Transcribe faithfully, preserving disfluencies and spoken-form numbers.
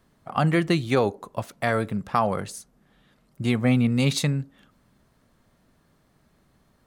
under the yoke of arrogant powers. The Iranian nation